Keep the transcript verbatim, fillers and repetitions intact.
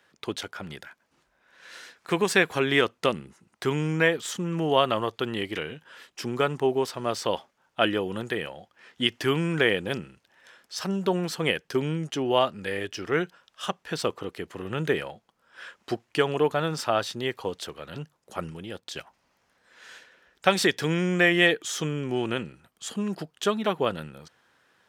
도착합니다. 그곳의 관리였던 등내 순무와 나눴던 얘기를 중간 보고 삼아서 알려오는데요. 이 등내는 산동성의 등주와 내주를 합해서 그렇게 부르는데요. 북경으로 가는 사신이 거쳐가는 관문이었죠. 당시 등내의 순무는 손국정이라고 하는